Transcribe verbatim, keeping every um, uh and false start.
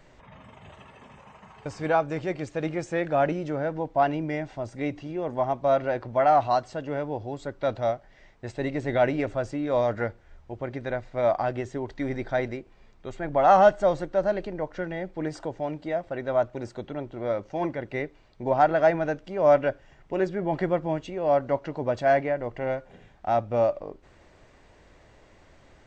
तस्वीर आप देखिए किस तरीके से गाड़ी जो है वो पानी में फंस गई थी और वहां पर एक बड़ा हादसा जो है वो हो सकता था। जिस तरीके से गाड़ी ये फंसी और ऊपर की तरफ आगे से उठती हुई दिखाई दी तो उसमें एक बड़ा हादसा हो सकता था। लेकिन डॉक्टर ने पुलिस को फ़ोन किया, फरीदाबाद पुलिस को तुरंत फ़ोन करके गुहार लगाई, मदद की और पुलिस भी मौके पर पहुंची और डॉक्टर को बचाया गया। डॉक्टर अब